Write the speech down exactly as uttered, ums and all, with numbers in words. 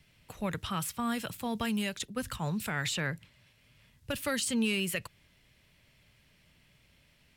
quarter past five, followed by Nuacht with Colm Farshire. But first to news.